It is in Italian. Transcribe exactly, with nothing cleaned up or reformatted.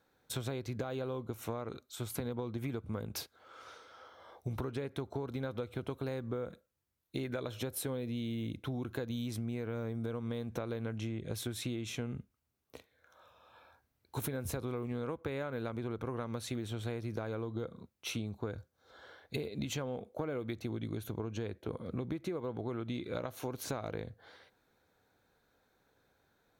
Society Dialogue for Sustainable Development, un progetto coordinato da Kyoto Club e dall'associazione di turca di Izmir Environmental Energy Association, cofinanziato dall'Unione Europea nell'ambito del programma Civil Society Dialogue cinque. E diciamo, qual è l'obiettivo di questo progetto? L'obiettivo è proprio quello di rafforzare